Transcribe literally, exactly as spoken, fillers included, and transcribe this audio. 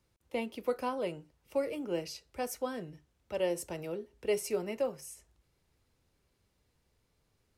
Thank you for calling. For English, press one. Para español, presione dos.